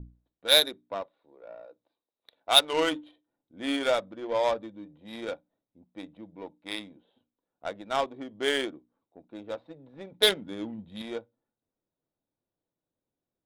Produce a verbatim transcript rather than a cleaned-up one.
Very papo furado. À noite, Lira abriu a ordem do dia, impediu bloqueios. Aguinaldo Ribeiro, com quem já se desentendeu um dia,